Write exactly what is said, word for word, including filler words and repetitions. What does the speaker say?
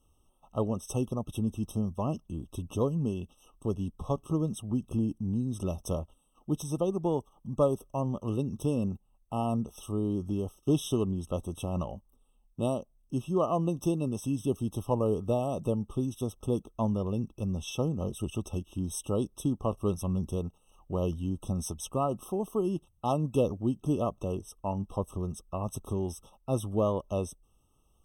I want to take an opportunity to invite you to join me for the Podfluence Weekly newsletter, which is available both on LinkedIn and through the official newsletter channel. Now, if you are on LinkedIn and it's easier for you to follow there, then please just click on the link in the show notes, which will take you straight to Podfluence on LinkedIn, where you can subscribe for free and get weekly updates on Podfluence articles, as well as